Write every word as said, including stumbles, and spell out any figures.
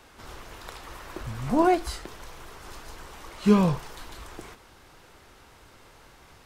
What? Yo.